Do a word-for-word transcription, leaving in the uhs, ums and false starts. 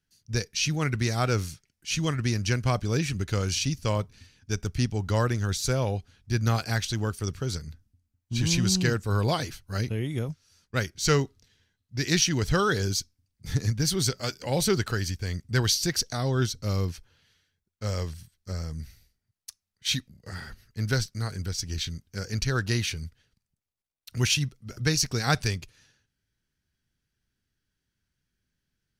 that she wanted to be out of, she wanted to be in gen population because she thought that the people guarding her cell did not actually work for the prison. She, mm. she was scared for her life, right? There you go. Right. So the issue with her is, and this was uh, also the crazy thing, there were six hours of, of, um, she, uh, invest, not investigation, uh, interrogation, where she basically, I think,